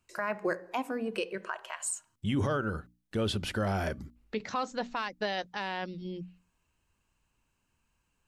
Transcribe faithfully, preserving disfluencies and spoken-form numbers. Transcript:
Subscribe wherever you get your podcasts. You heard her. Go subscribe. Because of the fact that um,